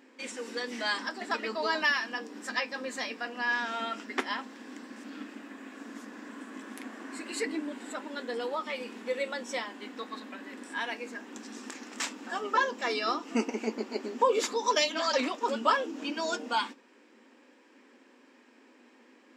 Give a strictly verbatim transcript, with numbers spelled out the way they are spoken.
Isugan ba? At sabi ko nga na nagsakay kami sa ibang uh, pick-up. Sige, sige mo sa mga dalawa kay diriman siya. Dito ko sa Francis. Aragi siya. Kambal kayo? Oh, Diyos ko, kalain na kayo. Kambal. Tinuod ba?